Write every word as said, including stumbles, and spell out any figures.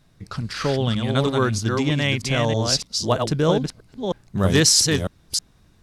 controlling. In other words, the D N A tells what to build. Right. This